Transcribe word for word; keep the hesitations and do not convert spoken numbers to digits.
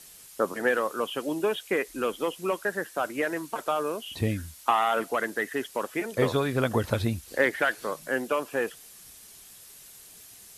Lo primero. Lo segundo es que los dos bloques estarían empatados sí. al cuarenta y seis por ciento. Eso dice la encuesta, sí. Exacto. Entonces,